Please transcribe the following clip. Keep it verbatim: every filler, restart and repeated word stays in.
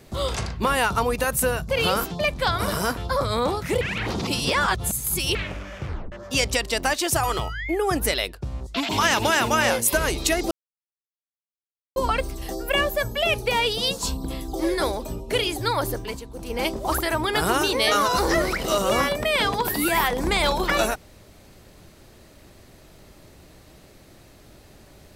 Maia, am uitat să... Chris, ha? plecăm! Oh, Iați! E cercetașe sau nu? Nu înțeleg! Maia, Maia, Maia, stai! Ce ai... Port, vreau să plec de aici! Nu, Chris nu o să plece cu tine, o să rămână ah? cu mine! Ah? E al meu! E al meu! Ah?